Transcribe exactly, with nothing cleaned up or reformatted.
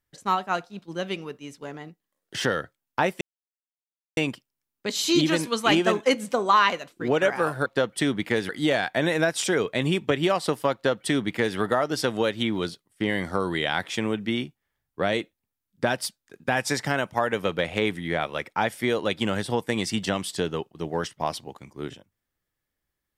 It's not like I'll keep living with these women. Sure. I th- think... But she even, just was like, even, the, it's the lie that freaked whatever her out. Whatever hurt up too, because, yeah, and, and that's true. And he, But he also fucked up too, because regardless of what he was fearing her reaction would be, right? That's that's just kind of part of a behavior you have. Like, I feel like, you know, his whole thing is he jumps to the, the worst possible conclusion.